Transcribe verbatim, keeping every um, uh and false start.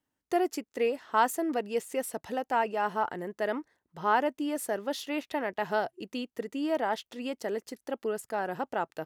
उत्तरचित्रे हासन् वर्यस्य सफलतायाः अनन्तरं भारतीय सर्वश्रेष्ठनटः इति तृतीय राष्ट्रिय चलच्चित्र पुरस्कारः प्राप्तः।